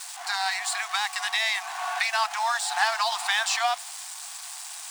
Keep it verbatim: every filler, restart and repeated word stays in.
I used to do back in the day and being outdoors and having all the fans show up.